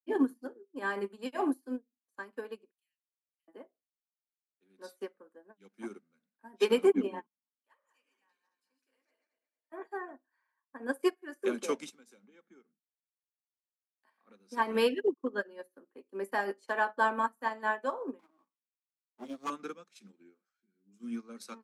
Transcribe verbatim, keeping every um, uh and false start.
Biliyor musun? Yani, biliyor musun? Sanki öyle gibi geldi. Evet, Nasıl yapıldığını. yapıyorum ben. Ha, denedin Şarap mi yani? yapıyorum. Hı hı. Ha, nasıl yapıyorsun Yani, çok ki? içmesem de yapıyorum. Arada Yani, sırada. meyve mi kullanıyorsun peki? Mesela şaraplar mahzenlerde olmuyor mu? Onu hızlandırmak için oluyor. Eee, uzun yıllar Hı. sak